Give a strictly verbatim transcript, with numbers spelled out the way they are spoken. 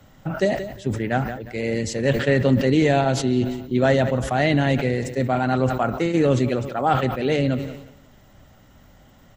sufrirá. El que se deje de tonterías y, y vaya por faena y que esté para ganar los partidos y que los trabaje y pelee y no...